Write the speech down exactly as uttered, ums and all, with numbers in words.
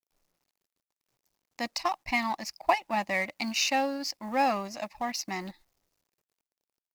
The top panel is quite weathered and shows rows of horsemen.